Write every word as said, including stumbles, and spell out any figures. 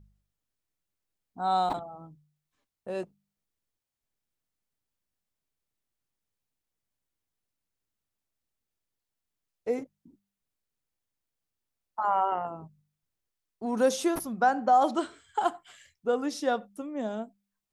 Aa, evet. E, aa, uğraşıyorsun. Ben daldım. Dalış yaptım ya.